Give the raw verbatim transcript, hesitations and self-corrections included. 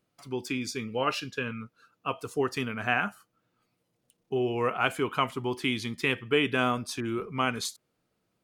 comfortable teasing Washington up to fourteen and a half, or I feel comfortable teasing Tampa Bay down to minus